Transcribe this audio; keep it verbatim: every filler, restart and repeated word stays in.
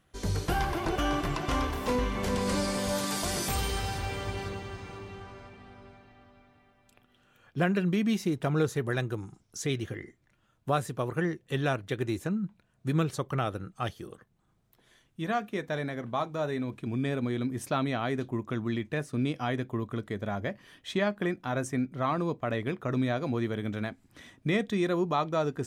London BBC தமிழோசை வழங்கும் செய்திகள். வாசிப்பவர்கள் L R Jagadeesan, Vimal Chokkanathan ஆகியோர். ஈராக்கிய தலைநகர் பாக்தாதை நோக்கி முன்னேற முயலும் இஸ்லாமிய ஆயுத குழுக்கள் உள்ளிட்ட சுன்னி ஆயுத குழுக்களுக்கு எதிராக ஷியாக்களின் அரசின் இராணுவ படைகள் கடுமையாக மோதி வருகின்றன. நேற்று இரவு பாக்தாதுக்கு